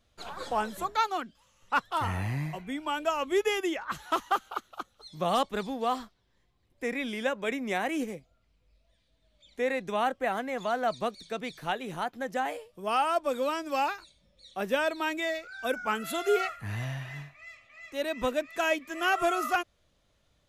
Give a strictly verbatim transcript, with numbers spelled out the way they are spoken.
पाँच सौ का नोट अभी मांगा अभी दे दिया। वाह प्रभु वाह, तेरी लीला बड़ी न्यारी है। तेरे द्वार पे आने वाला भक्त कभी खाली हाथ न जाए। वाह भगवान वाह, हजार मांगे और पाँच सौ दिए। तेरे भगत का इतना भरोसा।